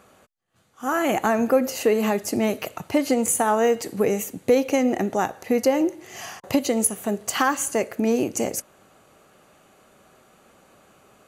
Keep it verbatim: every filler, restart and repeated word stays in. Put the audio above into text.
Hi, I'm going to show you how to make a pigeon salad with bacon and black pudding. Pigeon's a fantastic meat. It's